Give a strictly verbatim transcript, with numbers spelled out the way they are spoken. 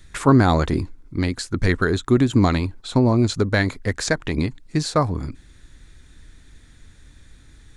Formality makes the paper as good as money so long as the bank accepting it is solvent.